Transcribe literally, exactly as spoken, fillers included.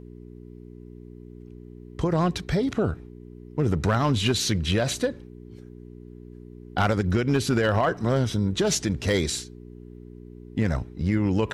put onto paper. What, did the Browns just suggest it? Out of the goodness of their heart? Listen, just in case, you know, you look